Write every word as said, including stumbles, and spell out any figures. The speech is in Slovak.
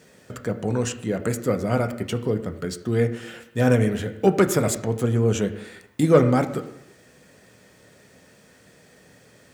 ponožky a pestovať v záhradke, čokoľvek tam pestuje. Ja neviem, že opäť sa raz potvrdilo, že Igor Marto...